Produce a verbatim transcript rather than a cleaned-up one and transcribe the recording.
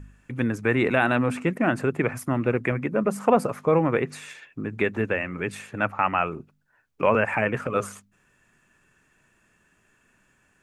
بالنسبه لي لا، انا مشكلتي مع انشيلوتي بحس ان هو مدرب جامد جدا، بس خلاص افكاره ما بقتش متجدده، يعني ما بقتش نافعه مع ال- الوضع الحالي خلاص.